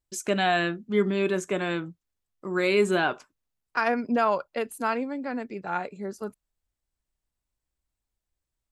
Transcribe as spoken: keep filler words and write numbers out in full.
just gonna, your mood is gonna raise up. I'm, no, it's not even gonna be that. Here's what's